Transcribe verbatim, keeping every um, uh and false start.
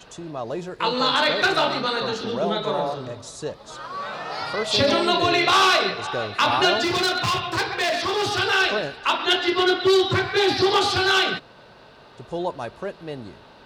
to my laser X six. সেজন্য বলি ভাই আপনার জীবনে পাপ থাকবে সমস্যা নাই আপনার জীবনে ভুল থাকবে সমস্যা নাই to pull up my print menu